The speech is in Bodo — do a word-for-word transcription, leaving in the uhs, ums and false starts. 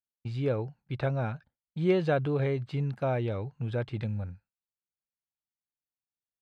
जिआव बिथाङा ये जादू है जिन्न काआव नुजाथिदोंमोन।